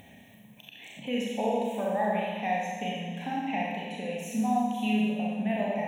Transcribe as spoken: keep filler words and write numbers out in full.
His old Ferrari has been compacted to a small cube of metal